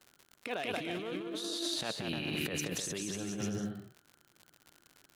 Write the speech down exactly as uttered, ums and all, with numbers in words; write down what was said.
G'day humans, happy festive season.